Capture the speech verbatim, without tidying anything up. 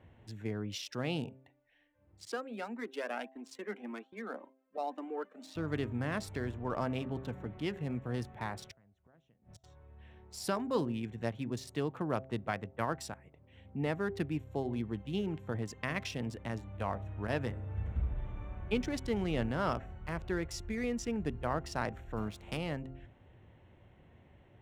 was very strained. Some younger Jedi considered him a hero, while the more conservative masters were unable to forgive him for his past transgressions. Some believed that he was still corrupted by the dark side, never to be fully redeemed for his actions as Darth Revan. Interestingly enough, after experiencing the dark side firsthand,